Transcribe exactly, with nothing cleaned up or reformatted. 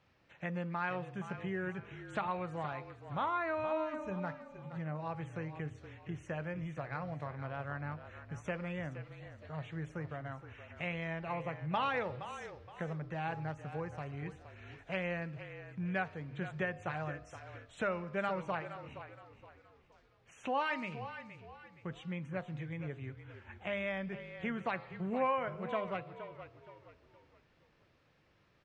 And then Miles and then disappeared, Miles so I was like, so I was like Miles! And like, you know, obviously, because he's seven, he's like, I don't want to talk to my dad right now. It's seven a.m. I should be asleep right now. And I was like, Miles! Because I'm a dad and that's the voice I use. And nothing, just dead silence. So then I was like, Slimy, which means nothing to any of you. And he was like, what? Which I was like,